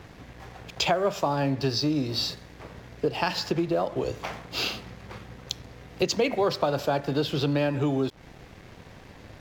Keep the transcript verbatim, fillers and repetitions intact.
terrifying disease that has to be dealt with. It's made worse by the fact that this was a man who was